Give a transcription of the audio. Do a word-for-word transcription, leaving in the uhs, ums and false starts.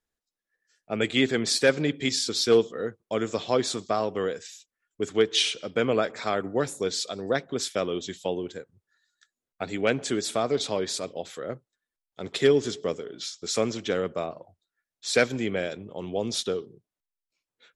And they gave him seventy pieces of silver out of the house of Baal-berith, with which Abimelech hired worthless and reckless fellows who followed him. And he went to his father's house at Ophrah and killed his brothers, the sons of Jerubbaal, seventy men on one stone.